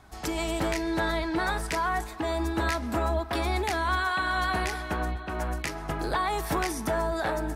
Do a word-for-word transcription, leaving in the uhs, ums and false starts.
Didn't mind my scars, then my broken heart. Life was dull